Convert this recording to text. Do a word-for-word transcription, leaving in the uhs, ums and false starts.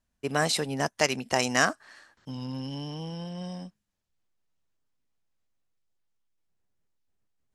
で、マンションになったりみたいな。うーん。